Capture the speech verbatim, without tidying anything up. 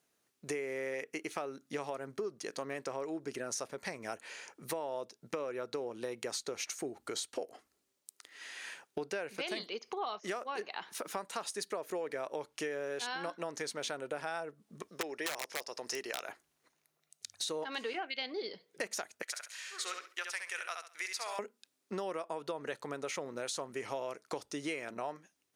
det, ifall jag har en budget, om jag inte har obegränsat med pengar, vad bör jag då lägga störst fokus på? Och därför Väldigt tänk, bra fråga. Ja, f- fantastiskt bra fråga och eh, ja. nå- någonting som jag känner, det här b- borde jag ha pratat om tidigare. Så, ja, men då gör vi det nu. Exakt, exakt. Så jag tänker att vi tar några av de rekommendationer som vi har gått igenom